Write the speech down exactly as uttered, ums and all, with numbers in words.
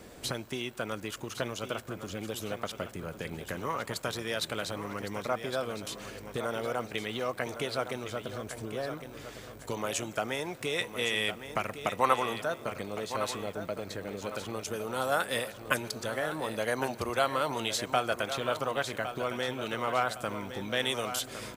sentit en el discurs que nosaltres proposem des d'una perspectiva tècnica. Aquestes idees que les anomenem molt ràpida tenen a veure en primer lloc en què és el que nosaltres ens trobem com a Ajuntament que, per bona voluntat, perquè no deixa de ser una competència que a nosaltres no ens ve donada, engeguem o endeguem un programa municipal d'atenció a les drogues i que actualment donem abast en conveni